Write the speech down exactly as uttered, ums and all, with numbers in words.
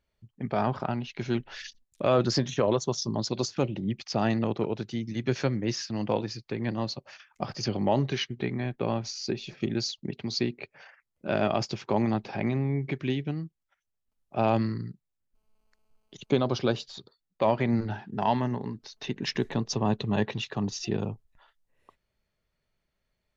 Im Bauch eigentlich Gefühl. Äh, das sind natürlich alles, was man so das Verliebtsein oder, oder die Liebe vermissen und all diese Dinge. Also auch diese romantischen Dinge, da ist sicher vieles mit Musik äh, aus der Vergangenheit hängen geblieben. Ähm, Ich bin aber schlecht darin, Namen und Titelstücke und so weiter merken. Ich kann es dir